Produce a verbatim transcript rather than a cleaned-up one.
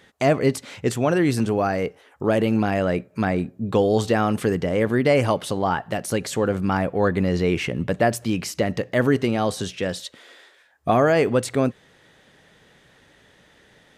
Every, it's it's one of the reasons why writing my like my goals down for the day every day helps a lot. That's like sort of my organization, but that's the extent of everything else is just, all right, what's going